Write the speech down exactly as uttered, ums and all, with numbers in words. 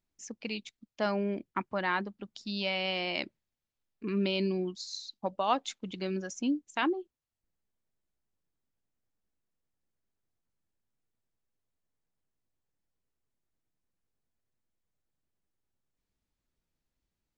senso crítico tão apurado para o que é menos robótico, digamos assim, sabe?